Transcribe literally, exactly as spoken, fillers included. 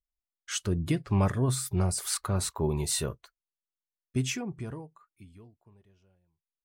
что Дед Мороз нас в сказку унесет. Печем пирог и елку наряжаем.